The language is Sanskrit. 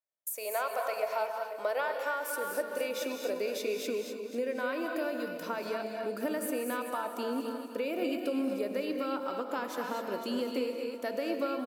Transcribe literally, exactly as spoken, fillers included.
सेनापतयः मराठासुभद्रेषु प्रदेशेषु निर्णायकयुद्धाय मुघलसेनापातीन् प्रेरयितुं यदैव अवकाशः प्रतीयते तदैव